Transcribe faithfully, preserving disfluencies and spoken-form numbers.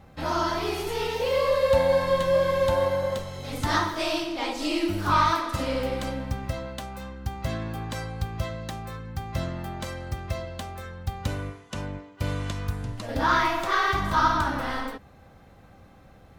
God is with you. There's nothing that you can't do. The light